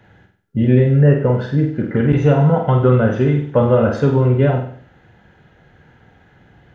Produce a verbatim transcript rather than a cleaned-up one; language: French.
Il n'est ensuite que légèrement endommagé pendant la Seconde Guerre mondiale.